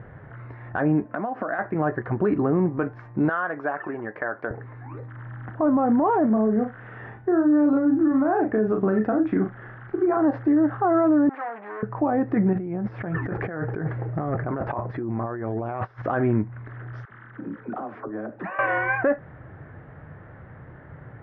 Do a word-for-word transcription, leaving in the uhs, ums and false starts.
I mean, I'm all for acting like a complete loon, but it's not exactly in your character. Why, my, my, Mario. You're rather dramatic as of late, aren't you? To be honest, dear, I rather enjoy your quiet dignity and strength of character. Oh, okay, I'm gonna talk to Mario last. I mean, I'll forget.